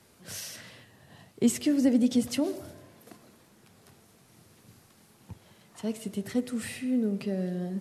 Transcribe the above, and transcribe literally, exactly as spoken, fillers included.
Est-ce que vous avez des questions ? C'est vrai que c'était très touffu, donc euh,